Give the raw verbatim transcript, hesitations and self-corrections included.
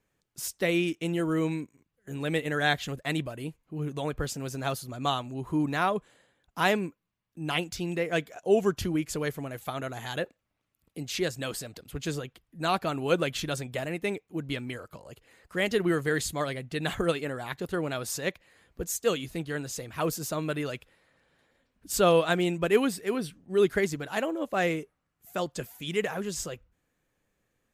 stay in your room and limit interaction with anybody. Who the only person who was in the house was my mom, who, who now I'm nineteen days, like over two weeks away from when I found out I had it. And she has no symptoms, which is like, knock on wood, like she doesn't get anything. It would be a miracle. Like, granted, we were very smart. Like, I did not really interact with her when I was sick, but still, you think you're in the same house as somebody. Like, so, I mean, but it was, it was really crazy. But I don't know if I felt defeated. I was just like,